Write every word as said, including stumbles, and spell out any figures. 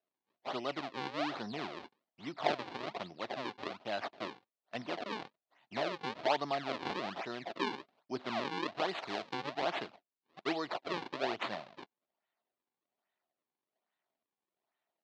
Celebrity interviews or news, you call the folks on What's New Podcast too. And guess what? Now you can call them on your auto insurance too, with the immediate price tool from Progressive. It works just the way it sounds.